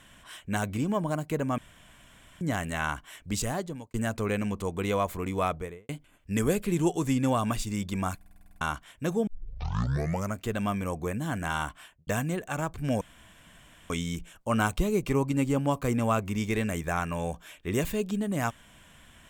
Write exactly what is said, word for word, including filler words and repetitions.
na ngiri ĩmwe magana kenda ma nyanya. Mbica ya Jomo Kenyatta ũrĩa nĩ mũtongoria wa bũrũri wa mbere nĩ wekĩrirwo ũthiũ-inĩ wa maciringi ma naguo magana kenda ma mĩrongo ĩnana Daniel Arap Moi onake agĩkĩrwo nginyagia mwaka-inĩ wa ngiri igĩrĩ na ithano rĩrĩa bengi nene ya